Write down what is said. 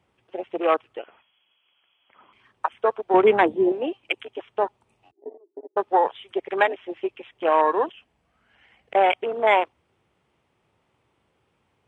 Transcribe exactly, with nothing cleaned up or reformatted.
δραστηριότητα. Αυτό που μπορεί να γίνει, εκεί και αυτό από συγκεκριμένες συνθήκες και όρους, ε, είναι